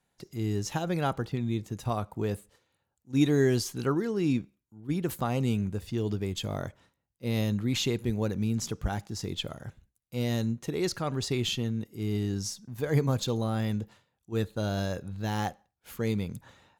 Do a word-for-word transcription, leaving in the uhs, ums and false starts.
is having an opportunity to talk with leaders that are really redefining the field of H R and reshaping what it means to practice H R. And today's conversation is very much aligned with uh, that framing.